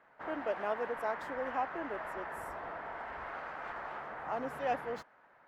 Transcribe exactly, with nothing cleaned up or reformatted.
But now that it's actually happened, it's it's honestly, I feel